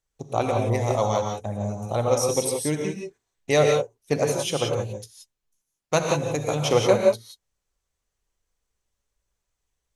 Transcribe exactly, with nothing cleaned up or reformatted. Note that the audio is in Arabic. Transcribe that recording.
تتعلم عليها او هت- يعني هتتعلم على السايبر سكيورتي، هي في الاساس شبكات. فانت محتاج تتعلم شبكات.